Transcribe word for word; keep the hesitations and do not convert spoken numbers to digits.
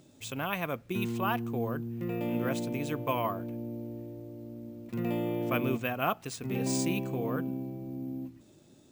So now I have a B flat chord, and the rest of these are barred. If I move that up, this would be a C chord.